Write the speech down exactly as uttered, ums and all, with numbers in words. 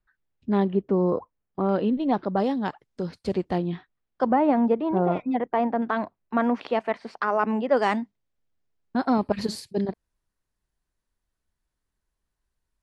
Nah gitu. Eh, ini nggak kebayang nggak tuh ceritanya? Kebayang. Jadi ini kayak Eh, nyeritain tentang manusia versus alam gitu kan? heeh, versus bener